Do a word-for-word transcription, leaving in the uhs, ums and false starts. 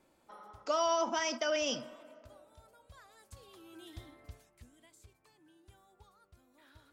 Go Fight Win!